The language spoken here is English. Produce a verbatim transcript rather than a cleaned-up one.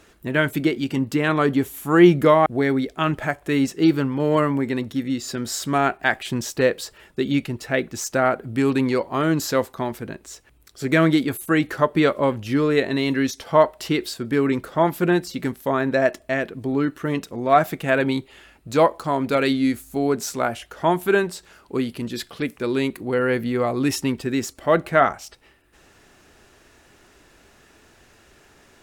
Now don't forget you can download your free guide where we unpack these even more, and we're going to give you some smart action steps that you can take to start building your own self-confidence. So go and get your free copy of Julia and Andrew's top tips for building confidence. You can find that at blueprint life academy dot com dot a u forward slash confidence, or you can just click the link wherever you are listening to this podcast.